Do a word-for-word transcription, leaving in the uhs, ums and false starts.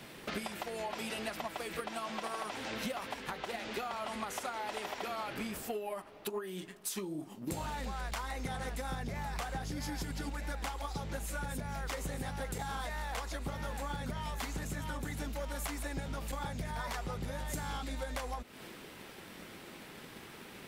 Before me, then that's my favorite number. Yeah, I got God on my side. If God be four, three, two, one. I ain't got a gun, but I shoot, shoot, shoot you with the power of the sun. Chasing after God, watch your brother run. Jesus is the reason for the season and the fun. I have a good time even though I'm